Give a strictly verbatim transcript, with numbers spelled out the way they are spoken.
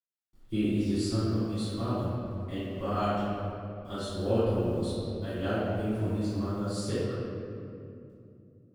He is the son of his father, and but as Walter was, I loved him for his mother's sake.